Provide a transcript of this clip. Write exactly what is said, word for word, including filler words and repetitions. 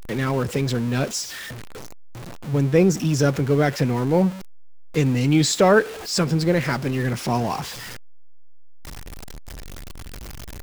right now where things are nuts. When things ease up and go back to normal, and then you start, something's going to happen. You're going to fall off.